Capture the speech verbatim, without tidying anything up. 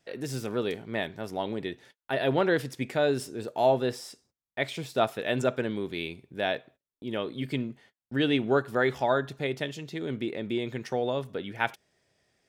this is a really, man, that was long-winded. I, I wonder if it's because there's all this extra stuff that ends up in a movie that, you know, you can really work very hard to pay attention to and be and be in control of, but you have to